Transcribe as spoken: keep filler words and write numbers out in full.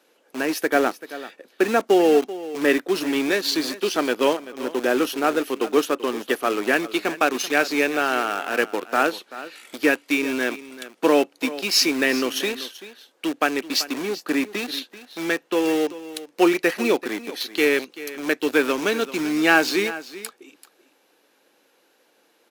Να είστε καλά. Πριν από μερικούς μήνες συζητούσαμε εδώ με τον καλό συνάδελφο τον Κώστα τον Κεφαλογιάννη και είχαμε παρουσιάσει ένα ρεπορτάζ για την προοπτική συνένωσης του Πανεπιστημίου Κρήτης με το Πολυτεχνείο Κρήτης και με το δεδομένο ότι μοιάζει